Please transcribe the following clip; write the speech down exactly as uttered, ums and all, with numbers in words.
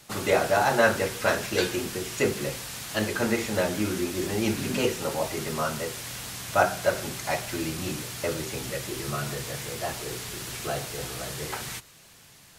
to the other, and I'm just translating this simply. And the condition I'm using is an implication of what he demanded, but doesn't actually mean everything that he demanded. I say that is a slight generalization.